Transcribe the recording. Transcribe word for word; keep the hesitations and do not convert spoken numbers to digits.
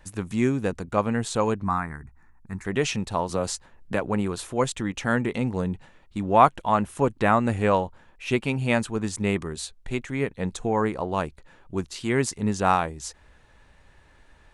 is the view that the governor so admired, and tradition tells us that when he was forced to return to England, he walked on foot down the hill, shaking hands with his neighbors, patriot and Tory alike, with tears in his eyes.